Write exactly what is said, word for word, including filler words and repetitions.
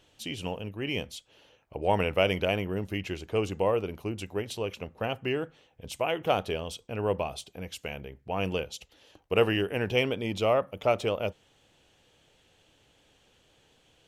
seasonal ingredients. A warm and inviting dining room features a cozy bar that includes a great selection of craft beer, inspired cocktails, and a robust and expanding wine list. Whatever your entertainment needs are, a cocktail at